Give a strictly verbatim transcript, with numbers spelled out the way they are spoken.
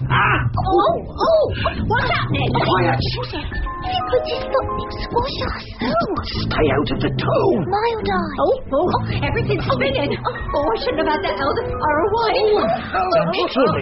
Ah! Oh, oh, what's happening? Quiet! He put his foot in squash us. Oh. Stay out of the toe. Mild eye. Oh, oh, everything's spinning. Oh, I shouldn't have had that, Elder. Far away. Oh, oh, oh.